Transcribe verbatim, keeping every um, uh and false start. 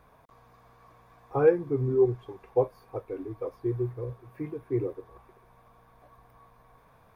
Allen Bemühungen zum Trotz hat der Legastheniker viele Fehler gemacht.